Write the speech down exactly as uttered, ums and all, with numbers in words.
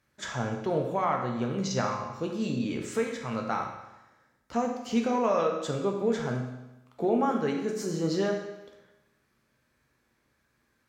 产动画的影响和意义非常的大，它提高了整个国产国漫的一个自信心。